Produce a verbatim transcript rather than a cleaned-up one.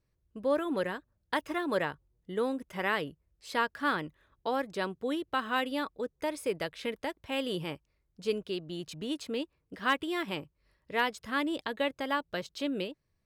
बोरोमुरा, अथरामुरा, लोंगथराई, शाखान और जम्पुई पहाड़ियाँ उत्तर से दक्षिण तक फैली हैं, जिनके बीच बीच में घाटियाँ हैं, राजधानी अगरतला पश्चिम में